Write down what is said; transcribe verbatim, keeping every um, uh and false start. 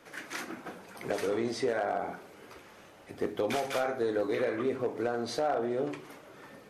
la provincia este, tomó parte de lo que era el viejo Plan Sabio